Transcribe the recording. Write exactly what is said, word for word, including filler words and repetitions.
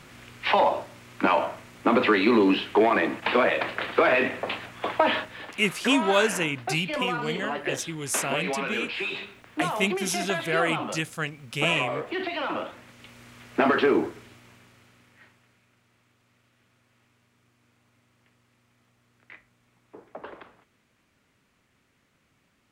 Four. No. Number three, you lose. Go on in. Go ahead. Go ahead. What? If he was a D P winger, as he was signed to be, I think this is a very different game. You take a number. Number two.